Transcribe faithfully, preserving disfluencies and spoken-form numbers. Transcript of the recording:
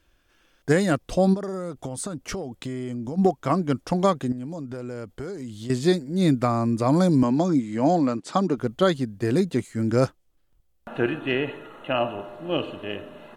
대야 토머 공산 초기 공보 강근 총각이 님은들 배 예전인단 장래 마망 용런 참着个这些得来的训个。这里的讲说我是的